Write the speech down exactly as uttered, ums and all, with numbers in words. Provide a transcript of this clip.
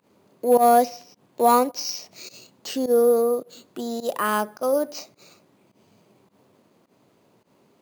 was wants to be a good